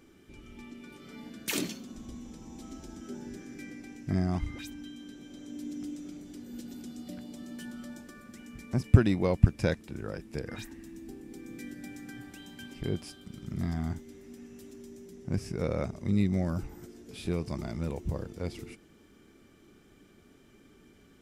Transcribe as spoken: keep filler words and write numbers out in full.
Now, that's pretty well protected right there. It's, nah. This, uh, we need more shields on that middle part. That's for sure.